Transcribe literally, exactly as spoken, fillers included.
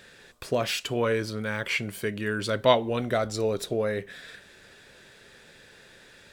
plush toys and action figures. I bought one Godzilla toy